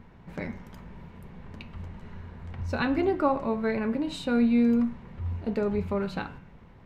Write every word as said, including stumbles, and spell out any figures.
So I'm gonna go over and I'm gonna show you Adobe Photoshop.